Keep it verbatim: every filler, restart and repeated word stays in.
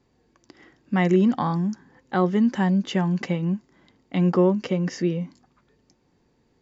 Mylene Ong Alvin Tan Cheong Kheng and Goh Keng Swee